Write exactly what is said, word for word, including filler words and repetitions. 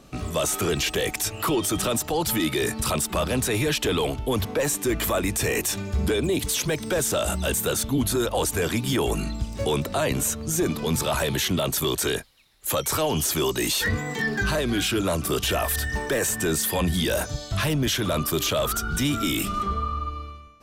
Was drin steckt. Kurze Transportwege, transparente Herstellung und beste Qualität. Denn nichts schmeckt besser als das Gute aus der Region. Und eins sind unsere heimischen Landwirte. Vertrauenswürdig. Heimische Landwirtschaft. Bestes von hier. heimische landwirtschaft punkt de